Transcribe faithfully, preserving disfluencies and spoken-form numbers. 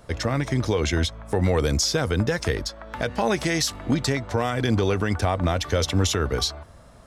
electronic enclosures for more than seven decades. At Polycase, we take pride in delivering top-notch customer service.